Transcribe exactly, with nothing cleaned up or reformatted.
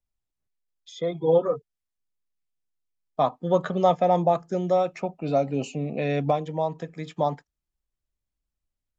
Şey doğru. Bak bu bakımdan falan baktığında çok güzel diyorsun. Ee, bence mantıklı, hiç mantıklı.